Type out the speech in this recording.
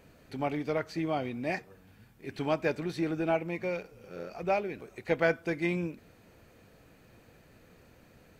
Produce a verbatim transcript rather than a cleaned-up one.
එතුමාට විතරක් සීමා වෙන්නේ නැහැ. එතුමාත් ඇතුළු සියලු දෙනාට මේක අදාළ වෙනවා. එක පැත්තකින්